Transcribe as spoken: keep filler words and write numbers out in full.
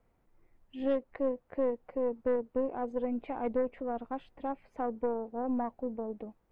Ж К К К Б Б азырынча айдоочуларга штраф салбоого макул болду.